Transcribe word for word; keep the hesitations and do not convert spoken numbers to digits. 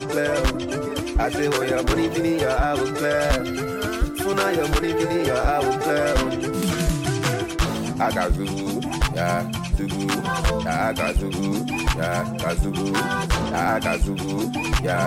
Clear. I say, oh, your money finish, I will clear. Sooner your money finish, I will clear. I got Zugu, yeah, Zugu, yeah, I got Zugu, yeah, got Zugu, yeah, I got Zugu, yeah.